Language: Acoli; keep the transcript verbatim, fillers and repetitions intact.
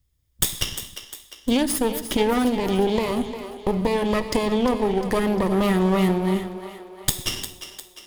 Yusuf Kironde Lule obedo latend lobo Uganda me angwen ne